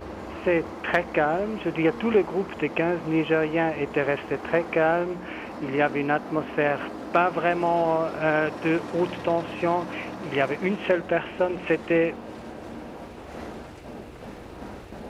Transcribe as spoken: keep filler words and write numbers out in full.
C'est très calme, je veux dire, tout le groupe de quinze Nigériens était resté très calme. Il y avait une atmosphère pas vraiment euh, de haute tension. Il y avait une seule personne, c'était